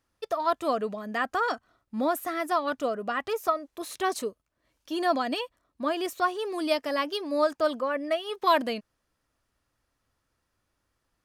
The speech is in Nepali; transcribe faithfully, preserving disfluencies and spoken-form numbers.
अटोहरूभन्दा त म साझा अटोहरूबाटै सन्तुष्ट छु किनभने मैले सही मूल्यका लागि मोलतोल गर्नै पर्दैन।